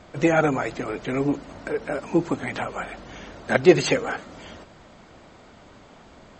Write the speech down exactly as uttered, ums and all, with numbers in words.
အတင်းအားဓမ္မကြီးကျွန်တော်ကျွန်တော်အမှုဖွင့်ခိုင်းထားပါတယ်ဒါတစ်တစ်ချက်ပါ